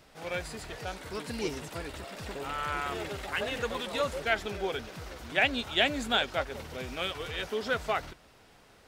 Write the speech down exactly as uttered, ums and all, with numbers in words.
Российских танков. Кто-то лезет, смотри, что-то все. А, они это будут делать в каждом городе. Я не, я не знаю, как это, но это уже факт.